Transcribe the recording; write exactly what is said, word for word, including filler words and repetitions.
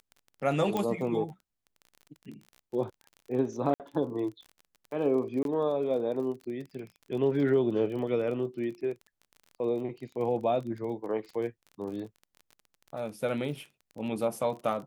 Pra não conseguir gol. Pô, exatamente. Cara, eu vi uma galera no Twitter, eu não vi o jogo, né? Eu vi uma galera no Twitter falando que foi roubado o jogo, como é que foi? Não vi. Ah, sinceramente, vamos assaltado.